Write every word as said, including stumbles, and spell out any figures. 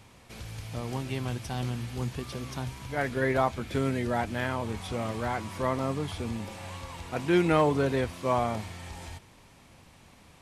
uh, one game at a time and one pitch at a time. We've got a great opportunity right now that's uh, right in front of us, and I do know that if uh,